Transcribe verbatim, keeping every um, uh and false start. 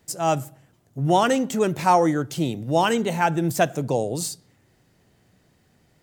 of wanting to empower your team, wanting to have them set the goals,